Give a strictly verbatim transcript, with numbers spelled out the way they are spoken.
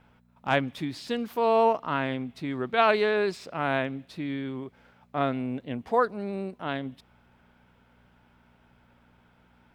I'm too sinful, I'm too rebellious, I'm too unimportant, I'm